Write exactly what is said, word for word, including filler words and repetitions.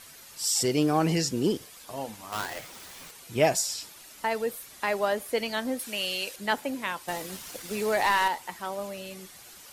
sitting on his knee. Oh my. Yes. I was I was sitting on his knee. Nothing happened. We were at a Halloween